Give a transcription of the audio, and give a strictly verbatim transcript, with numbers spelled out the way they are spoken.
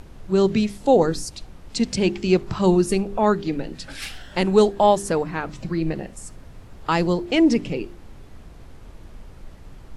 will be forced to take the opposing argument and will also have three minutes. I will indicate